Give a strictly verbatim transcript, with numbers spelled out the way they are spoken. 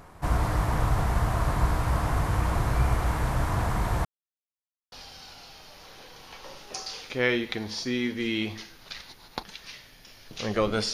Okay, you can see the, let me go this